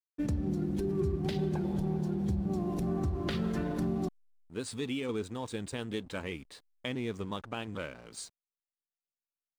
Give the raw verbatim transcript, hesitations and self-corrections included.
This video is not intended to hate any of the mukbangers.